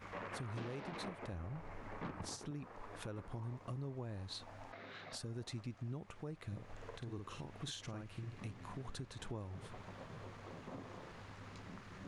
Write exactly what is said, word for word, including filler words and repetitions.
So he laid himself down, and sleep fell upon him unawares, so that he did not wake up till the clock was striking a quarter to twelve.